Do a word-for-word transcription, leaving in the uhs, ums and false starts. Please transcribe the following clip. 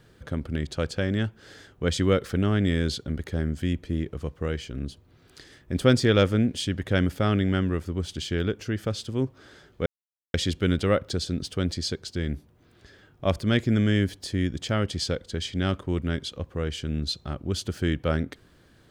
company Titania, where she worked for nine years and became V P of Operations. In twenty eleven, she became a founding member of the Worcestershire Literary Festival, where she's been a director since twenty sixteen. After making the move to the charity sector, she now coordinates operations at Worcester Food Bank.